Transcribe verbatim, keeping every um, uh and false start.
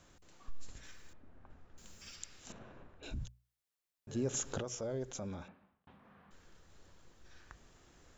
Молодец, красавица на.